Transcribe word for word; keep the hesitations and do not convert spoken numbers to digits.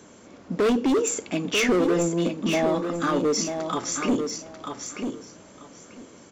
Babies and children need more hours of sleep.